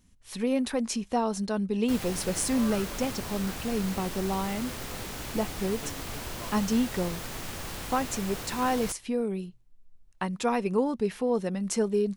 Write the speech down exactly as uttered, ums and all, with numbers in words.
Three and twenty thousand unbelievers were soon laid dead upon the plain by the lion, leopard, and eagle, fighting with tireless fury, and driving all before them until the